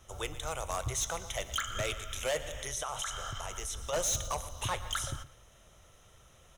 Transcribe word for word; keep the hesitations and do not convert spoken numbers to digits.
The winter of our discontent made dread disaster by this burst of pipes.